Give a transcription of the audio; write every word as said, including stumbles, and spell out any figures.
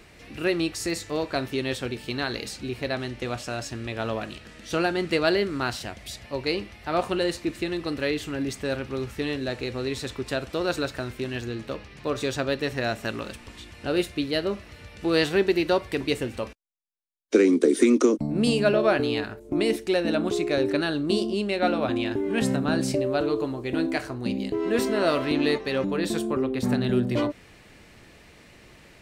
remixes o canciones originales ligeramente basadas en Megalovania. Solamente valen mashups, ¿ok? Abajo en la descripción encontraréis una lista de reproducción en la que podréis escuchar todas las canciones del top, por si os apetece hacerlo después. ¿Lo habéis pillado? Pues repeat top, que empiece el top. treinta y cinco. Megalovania, mezcla de la música del canal Mi y Megalovania. No está mal, sin embargo, como que no encaja muy bien. No es nada horrible, pero por eso es por lo que está en el último.